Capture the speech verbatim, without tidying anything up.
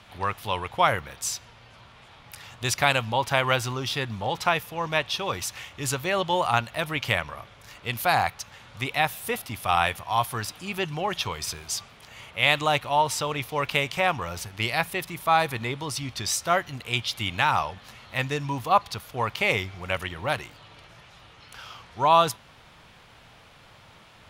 workflow requirements. This kind of multi-resolution, multi-format choice is available on every camera. In fact, the F fifty-five offers even more choices. And like all Sony four K cameras, the F fifty-five enables you to start in H D now and then move up to four K whenever you're ready. RAW's